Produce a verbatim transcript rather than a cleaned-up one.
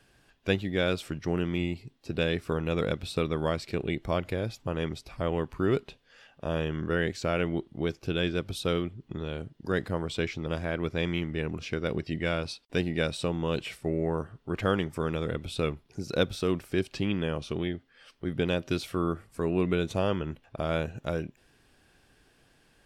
Thank you guys for joining me today for another episode of the Rice Kill Elite podcast. My name is Tyler Pruitt. I'm very excited w- with today's episode and the great conversation that I had with Amy and being able to share that with you guys. Thank you guys so much for returning for another episode. This is episode fifteen now, so we've, we've been at this for, for a little bit of time, and I... I